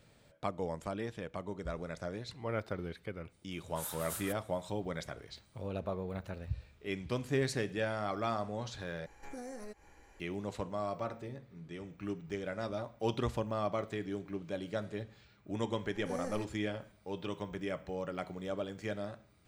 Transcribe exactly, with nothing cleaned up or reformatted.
Paco González. Eh, Paco, ¿qué tal? Buenas tardes. Buenas tardes, ¿qué tal? Y Juanjo García. Juanjo, buenas tardes. Hola Paco, buenas tardes. Entonces eh, ya hablábamos eh, que uno formaba parte de un club de Granada, otro formaba parte de un club de Alicante, uno competía por Andalucía, otro competía por la Comunidad Valenciana